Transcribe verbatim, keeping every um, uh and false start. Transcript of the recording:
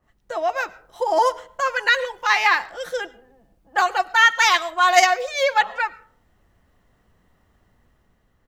แต่ว่าแบบโหตอนมันนั่งลงไปอ่ะก็คือดอกน้ำตาแตกออกมาเลยอะพี่มันแบบ